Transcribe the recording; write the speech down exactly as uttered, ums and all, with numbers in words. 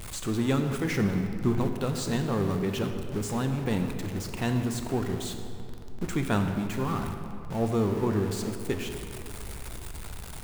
'Twas a young fisherman who helped us and our luggage up the slimy bank to his canvas quarters, which we found to be dry, although odorous of fish.